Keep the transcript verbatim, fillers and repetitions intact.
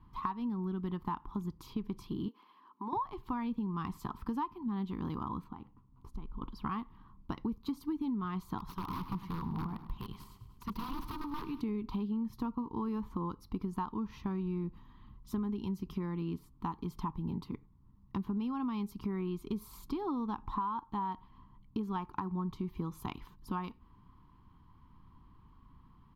having a little bit of that positivity, more if for anything myself, because I can manage it really well with like stakeholders, right? But with just within myself, so I can feel more at peace. So taking stock of what you do, taking stock of all your thoughts, because that will show you some of the insecurities that is tapping into. And for me, one of my insecurities is still that part that is like, I want to feel safe. So I